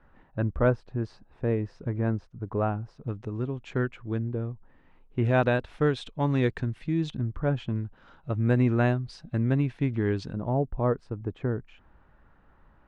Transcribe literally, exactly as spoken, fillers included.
and pressed his face against the glass of the little church window, he had at first only a confused impression of many lamps and many figures in all parts of the church.